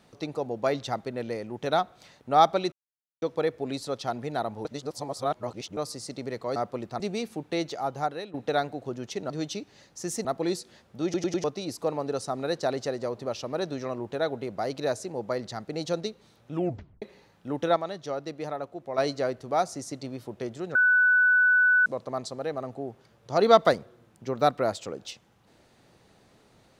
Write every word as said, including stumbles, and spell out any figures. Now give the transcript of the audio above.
Mobile झांपी नेले लुटेरा नयापल्ली पर पुलिस छानबीन आरंभ हो सीसीटीवी नयापल्ली फुटेज आधार में लुटेरा खोजुची सीसी पुलिस दुई इस्कन मंदिर सामने चली चली जाउथिबा समय दुई जन लुटेरा गोटे बाइक रे आसी मोबाइल झांपी नहीं लुट लुटेरा माने जयदेव विहार आड़ को पलाई जाइथिबा सीसीटीवी फुटेज रु वर्तमान समय धरिबा पई जोरदार प्रयास चलैछि।